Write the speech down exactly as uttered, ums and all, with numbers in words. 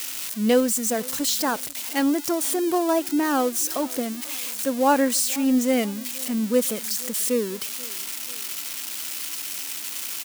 Noses are pushed up and little thimble-like mouths open. The water streams in, and with it the food.